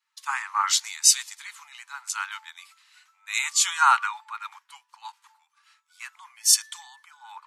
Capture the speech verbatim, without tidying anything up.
Šta je važnije, Sveti Trifun ili Dan zaljubljenih? Neću ja da upadam u tu klopku. Jednom mi se to obilo